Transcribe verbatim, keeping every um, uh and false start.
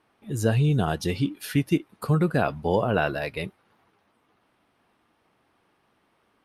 ޒަހީނާ ޖެހި ފިތި ކޮނޑުގައި ބޯ އަޅާލައިގެން